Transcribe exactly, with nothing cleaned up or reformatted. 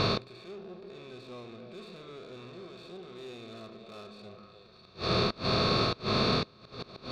te veel hebt in de zomer, dus hebben we een nieuwe zonwering laten plaatsen.